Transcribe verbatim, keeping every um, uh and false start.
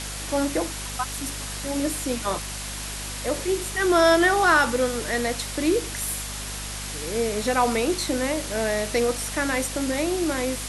Como que eu assisto filme assim, ó. Eu, fim de semana, eu abro é, Netflix, é, geralmente, né? É, tem outros canais também, mas